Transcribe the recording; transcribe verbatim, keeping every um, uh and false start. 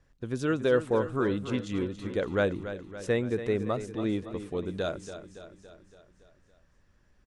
The visitor therefore hurried Jijiu to get ready, saying that they must leave before the dusk.